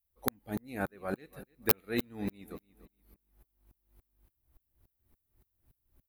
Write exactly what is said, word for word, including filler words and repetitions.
Compañía de Ballet del Reino Unido.